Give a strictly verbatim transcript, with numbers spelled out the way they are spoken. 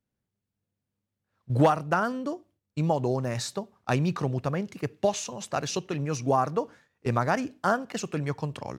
guardando in modo onesto ai micromutamenti che possono stare sotto il mio sguardo e magari anche sotto il mio controllo.